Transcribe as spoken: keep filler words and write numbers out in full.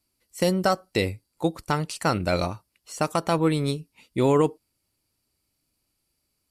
先だってごく短期間だが、久方ぶりにヨーロッ